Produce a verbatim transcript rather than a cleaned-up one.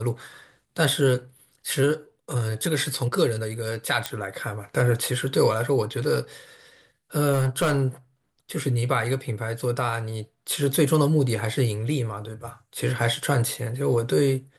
路。但是其实，呃，这个是从个人的一个价值来看嘛。但是其实对我来说，我觉得，呃，赚就是你把一个品牌做大，你其实最终的目的还是盈利嘛，对吧？其实还是赚钱。就我对